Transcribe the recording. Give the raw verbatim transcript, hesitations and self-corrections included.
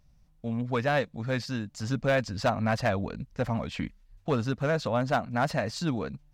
我们回家也不会是只是喷在纸上拿起来闻再放回去，或者是喷在手腕上拿起来试闻